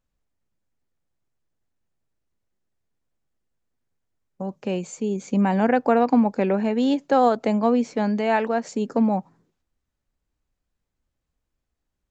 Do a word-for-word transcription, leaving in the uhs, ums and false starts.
Ok, sí, si mal no recuerdo como que los he visto o tengo visión de algo así como...